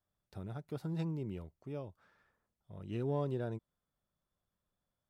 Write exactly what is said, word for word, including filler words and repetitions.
저는 학교 선생님이었고요. 어, 예원이라는